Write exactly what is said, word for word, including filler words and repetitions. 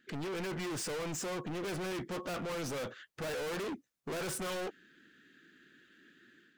Can you interview so-and-so? Can you guys maybe put that more as a priority? Let us know